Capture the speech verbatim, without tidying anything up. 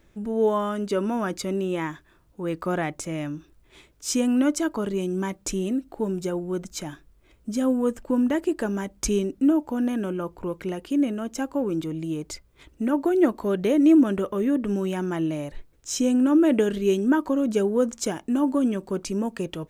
Buonjo mowacho niya, we kora tem. Chieng' nochako rieny matin kuom jawuodh cha. Jawuoth kuom dakika matin nokoneno lokruok lakini nochako winjo liet. Nogonyo kode ni mondo oyud muya maler. Chieng' nomedo rieny makoro jawuodh cha nogonyo koti moketo